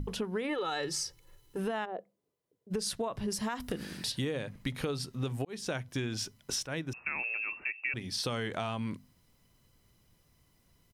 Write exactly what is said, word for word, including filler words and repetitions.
to realise that the swap has happened. Yeah, because the voice actors stay the same. So, um,